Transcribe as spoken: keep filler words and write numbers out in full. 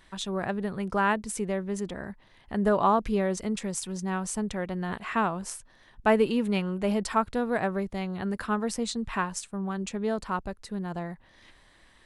Masha were evidently glad to see their visitor, and though all Pierre's interest was now centered in that house, by the evening they had talked over everything, and the conversation passed from one trivial topic to another.